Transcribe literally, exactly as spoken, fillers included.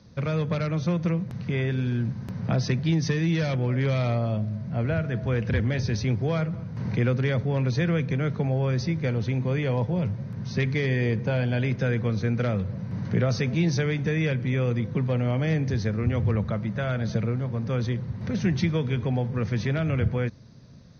Cerrado para nosotros, que él hace quince días volvió a hablar después de tres meses sin jugar, que el otro día jugó en reserva y que no es como vos decís que a los cinco días va a jugar. Sé que está en la lista de concentrados, pero hace quince, veinte días él pidió disculpas nuevamente, se reunió con los capitanes, se reunió con todo, decir, pues es un chico que como profesional no le puede